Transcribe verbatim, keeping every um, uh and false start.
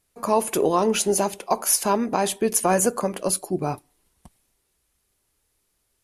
verkaufte Orangensaft Oxfam beispielsweise kommt aus Kuba.